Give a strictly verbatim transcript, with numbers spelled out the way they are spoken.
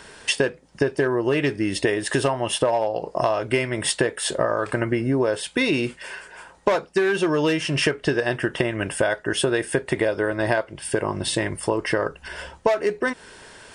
that that they're related these days, because almost all uh, gaming sticks are going to be U S B, but there is a relationship to the entertainment factor, so they fit together and they happen to fit on the same flowchart. But it brings